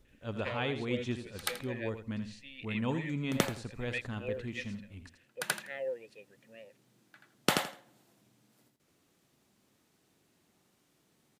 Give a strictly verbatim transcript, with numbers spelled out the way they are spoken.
of the high wages of skilled workmen, where no union to suppress competition exists. But the power was overthrown.